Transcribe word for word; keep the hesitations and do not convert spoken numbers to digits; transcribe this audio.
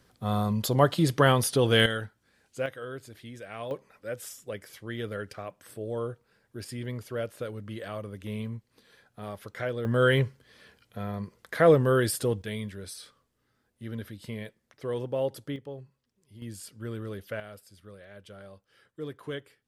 Um, so Marquise Brown's still there. Zach Ertz, if he's out, that's like three of their top four receiving threats that would be out of the game. Uh, for Kyler Murray, um, Kyler Murray is still dangerous, even if he can't throw the ball to people. He's really, really fast. He's really agile, really quick.